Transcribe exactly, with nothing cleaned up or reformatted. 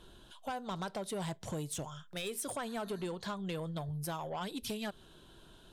后来妈妈到最后还不会抓，每一次换药就流汤流脓，你知道吗？一天要